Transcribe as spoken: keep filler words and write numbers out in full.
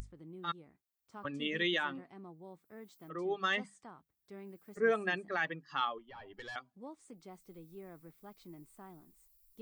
for the new year. วันนี้หรือยังรู้ไหมเรื่องนั้นกลายเป็นข่าวใหญ่ไปแล้ว Wolf suggested a year of reflection and silence.